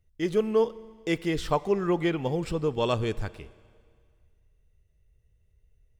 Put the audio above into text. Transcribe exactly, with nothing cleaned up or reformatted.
এজন্য একে সকল রোগের মহৌষধও বলা হয়ে থাকে।